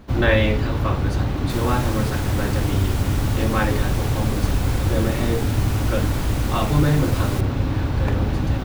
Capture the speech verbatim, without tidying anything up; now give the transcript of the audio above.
ในทางฝั่งบริษัทผมเชื่อว่าทางบริษัทกำลังจะมีนโยบายในการปกป้องบริษัทเพื่อไม่ให้เกิดเพื่อไม่ให้มันพัง